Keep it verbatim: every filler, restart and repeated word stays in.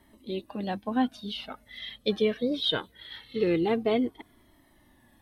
et collaboratif et dirige le label